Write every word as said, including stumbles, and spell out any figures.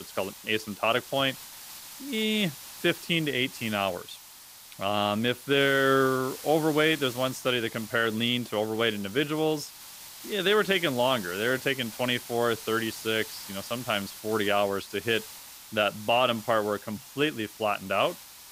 It's called an asymptotic point. Eh, fifteen to eighteen hours. Um, if they're overweight, there's one study that compared lean to overweight individuals. Yeah, they were taking longer. They were taking twenty-four, thirty-six, you know, sometimes forty hours to hit that bottom part where it completely flattened out.